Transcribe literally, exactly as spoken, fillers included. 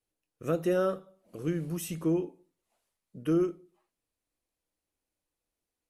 vingt et un rue Boucicaut, deux,